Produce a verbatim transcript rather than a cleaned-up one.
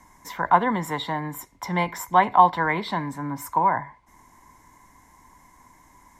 for other musicians to make slight alterations in the score.